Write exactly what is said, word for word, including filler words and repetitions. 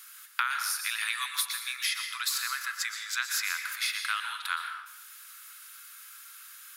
אז אלה היו המוסלמים שעמדו לסיים את הציוויליזציה כפי שהכרנו אותה.